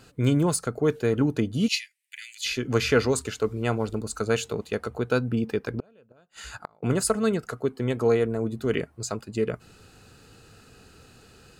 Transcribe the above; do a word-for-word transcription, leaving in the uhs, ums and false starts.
не нес какой-то лютой дичи, вообще жесткий, чтобы меня можно было сказать, что вот я какой-то отбитый и так далее, да, у меня все равно нет какой-то мега лояльной аудитории на самом-то деле.